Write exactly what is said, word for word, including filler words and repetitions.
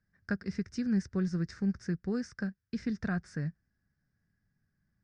Как эффективно использовать функции поиска и фильтрации.